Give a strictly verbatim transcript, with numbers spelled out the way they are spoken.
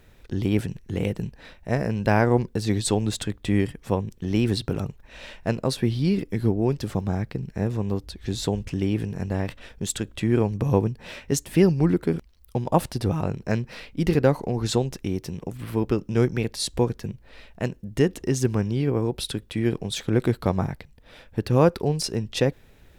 leven leiden. En daarom is een gezonde structuur van levensbelang. En als we hier een gewoonte van maken, van dat gezond leven en daar een structuur rond bouwen, is het veel moeilijker om af te dwalen en iedere dag ongezond eten of bijvoorbeeld nooit meer te sporten. En dit is de manier waarop structuur ons gelukkig kan maken. Het houdt ons in check